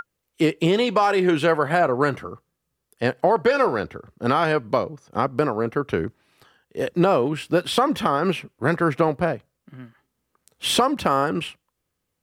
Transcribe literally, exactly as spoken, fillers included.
anybody who's ever had a renter and, or been a renter, and I have both, I've been a renter too, it knows that sometimes renters don't pay. Mm-hmm. Sometimes